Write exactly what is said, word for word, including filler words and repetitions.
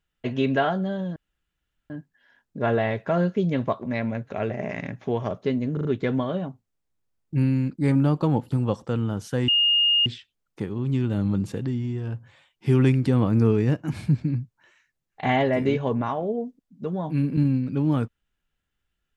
Game đó nó gọi là có cái nhân vật nào mà gọi là phù hợp cho những người chơi mới không? Ừm, game đó có một nhân vật tên là Sage, kiểu như là mình sẽ đi ờ, healing cho mọi người á. À là đi Kiểu hồi máu đúng không? ừm, ừm, đúng rồi,